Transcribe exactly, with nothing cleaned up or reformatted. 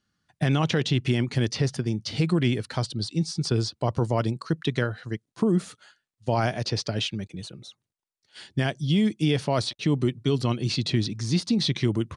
And Nitro T P M can attest to the integrity of customers' instances by providing cryptographic proof via attestation mechanisms. Now, U E F I Secure Boot builds on E C two's existing Secure Boot